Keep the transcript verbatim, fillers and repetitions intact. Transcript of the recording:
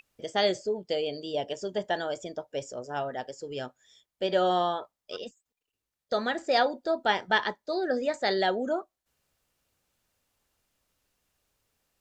Te sale el subte hoy en día, que el subte está a novecientos pesos ahora que subió. Pero es tomarse auto, pa- va a todos los días al laburo.